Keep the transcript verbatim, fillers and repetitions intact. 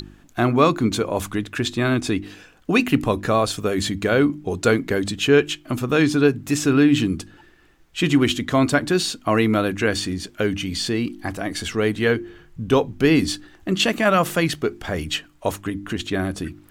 and welcome to Off-Grid Christianity, a weekly podcast for those who go or don't go to church and for those that are disillusioned. Should you wish to contact us, our email address is o g c at access radio dot biz, and check out our Facebook page, Off-Grid Christianity.